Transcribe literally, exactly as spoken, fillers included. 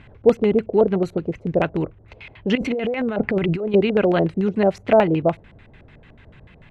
после рекордно высоких температур. Жители Ренмарка в регионе Риверленд в Южной Австралии во